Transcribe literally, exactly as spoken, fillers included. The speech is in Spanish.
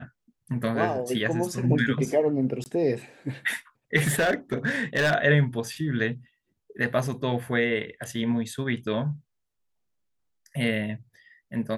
Entonces, Wow, si ¿y ya haces cómo se estos números, multiplicaron entre ustedes? exacto, era, era imposible. De paso, todo fue así muy súbito. Eh, entonces,